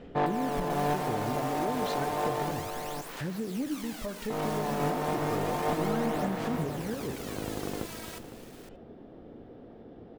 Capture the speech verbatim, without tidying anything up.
as it wouldn't be particularly helpful to learn and figure it out.